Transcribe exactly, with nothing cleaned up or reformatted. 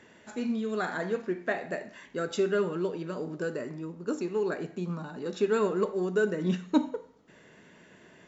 asking you lah, are you prepared that your children will look even older than you because you look like eighteen mah your children will look older than you